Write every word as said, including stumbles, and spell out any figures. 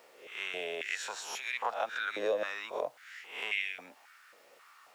Eh, eso es súper importante en lo que yo me dedico. Eh,